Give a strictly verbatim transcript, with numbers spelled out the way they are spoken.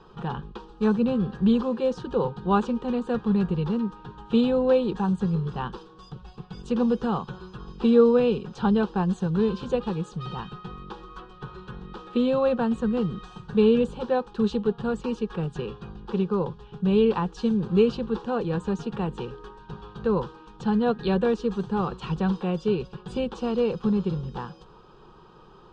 여기는 미국의 수도 워싱턴에서 보내드리는 브이오에이 방송입니다. 지금부터 브이오에이 저녁 방송을 시작하겠습니다. 브이오에이 방송은 매일 새벽 두 시부터 세 시까지, 그리고 매일 아침 네 시부터 여섯 시까지, 또 저녁 여덟 시부터 자정까지 세 차례 보내드립니다.